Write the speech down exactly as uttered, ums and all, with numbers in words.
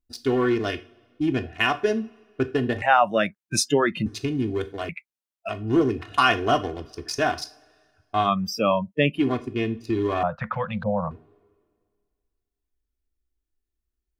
story like even happen, but then to have like the story continue with like a really high level of success. Um, so thank you once again to uh, to Courtney Gorham.